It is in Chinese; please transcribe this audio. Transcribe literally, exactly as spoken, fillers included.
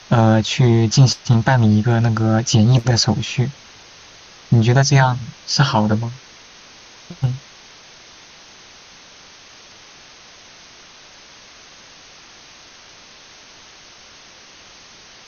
呃去进行办理一个那个检疫的手续。你觉得这样是好的吗？嗯。